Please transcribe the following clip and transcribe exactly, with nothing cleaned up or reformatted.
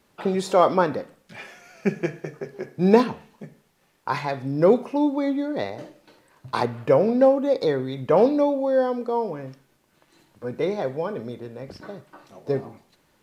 Can you start Monday? No. I have no clue where you're at. I don't know the area, don't know where I'm going. But they had wanted me the next day. Oh, wow.